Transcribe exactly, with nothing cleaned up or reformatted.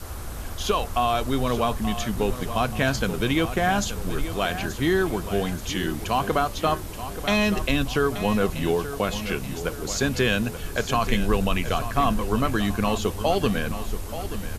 So, uh, we want to welcome you to both the podcast and the video cast. We're glad you're here. We're going to talk about stuff and answer one of your questions that was sent in at talking real money dot com. But remember, you can also call them in